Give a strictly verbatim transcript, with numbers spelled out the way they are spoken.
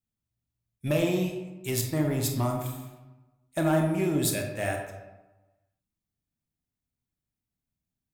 May is Mary's month, and I muse at that.